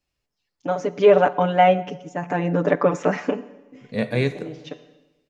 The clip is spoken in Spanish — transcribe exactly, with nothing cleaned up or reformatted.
no se pierda online, que quizás está viendo otra cosa. Eh, Ahí está. Ese hecho.